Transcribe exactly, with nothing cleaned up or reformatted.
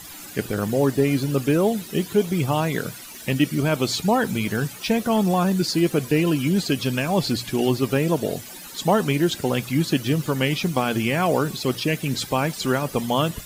If there are more days in the bill, it could be higher. And if you have a smart meter, check online to see if a daily usage analysis tool is available. Smart meters collect usage information by the hour, so checking spikes throughout the month